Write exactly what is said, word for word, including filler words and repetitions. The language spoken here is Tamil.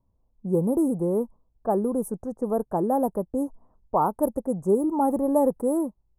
என்னடி இது, கல்லூரி சுற்றுச்சுவர் கல்லால கட்டி, பாக்கறதுக்கு ஜெயில் மாதிரில இருக்கு.